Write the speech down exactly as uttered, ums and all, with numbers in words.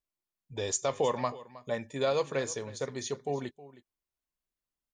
De esta forma, la entidad ofrece un servicio público